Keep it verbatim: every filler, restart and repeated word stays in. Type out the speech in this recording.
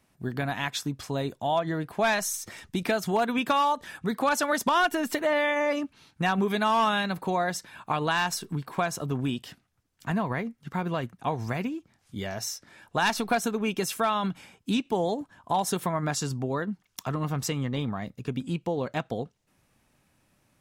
We're going to actually play all your requests because what do we call? Requests and responses today. Now, moving on, of course, our last request of the week. I know, right? You're probably like, already? Yes. Last request of the week is from Eepel, also from our message board. I don't know if I'm saying your name right. It could be Eepel or Epple.